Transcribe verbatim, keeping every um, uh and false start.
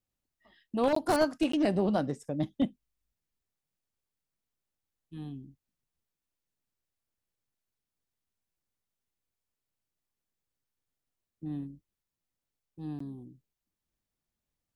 脳科学的にはどうなんですかね。うん。うん。うん。